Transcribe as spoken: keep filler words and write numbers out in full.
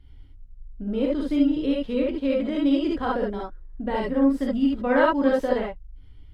में तुसें गी एह् खेढ खेढदे नेईं दिक्खा करनां। बैकग्राउंड संगीत बड़ा पुरअसर ऐ!